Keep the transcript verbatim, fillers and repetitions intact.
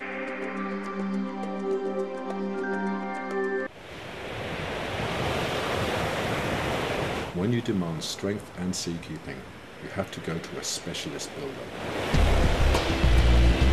When you demand strength and seakeeping, you have to go to a specialist builder.